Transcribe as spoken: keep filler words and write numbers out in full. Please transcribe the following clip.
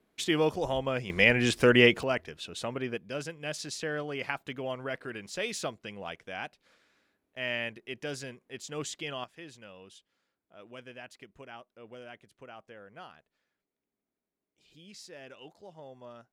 University of Oklahoma. He manages thirty-eight collectives. So somebody that doesn't necessarily have to go on record and say something like that. And it doesn't, it's no skin off his nose, uh, whether that's get put out, uh, whether that gets put out there or not. He said Oklahoma